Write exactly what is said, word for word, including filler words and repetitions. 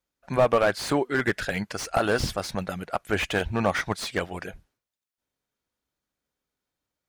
war bereits so ölgetränkt, dass alles, was man damit abwischte, nur noch schmutziger wurde.